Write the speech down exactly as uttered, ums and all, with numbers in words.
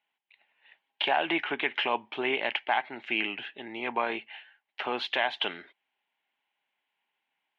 Caldee Cricket Club play at Paton Field in nearby Thurstaston.